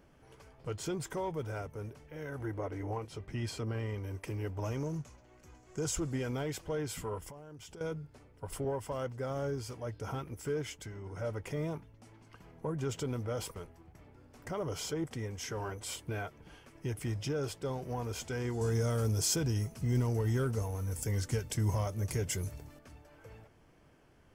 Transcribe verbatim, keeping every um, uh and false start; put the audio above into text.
But since COVID happened, everybody wants a piece of Maine, and can you blame them? This would be a nice place for a farmstead, for four or five guys that like to hunt and fish to have a camp, or just an investment. Kind of a safety insurance net. If you just don't want to stay where you are in the city, you know where you're going if things get too hot in the kitchen.